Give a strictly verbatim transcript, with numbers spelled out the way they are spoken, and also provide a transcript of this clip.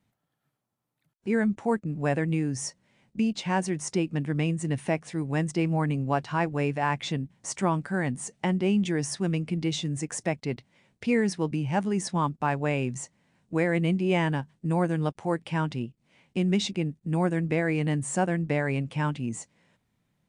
Your important weather news. Beach hazard statement remains in effect through Wednesday morning. What high wave action, strong currents, and dangerous swimming conditions expected. Piers will be heavily swamped by waves. Where in Indiana, northern LaPorte County. In Michigan, northern Berrien and southern Berrien counties.